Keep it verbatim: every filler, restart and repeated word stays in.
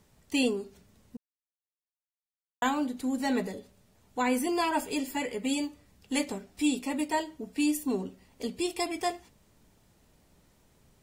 تاني round to the middle. وعايزين نعرف ايه الفرق بين letter P capital و P small. ال P capital